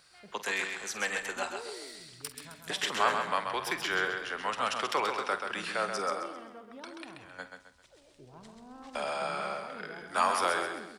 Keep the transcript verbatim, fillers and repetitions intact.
po tej zmene teda? Ešte mám, mám pocit, že, že možno až toto leto tak prichádza tak, uh, naozaj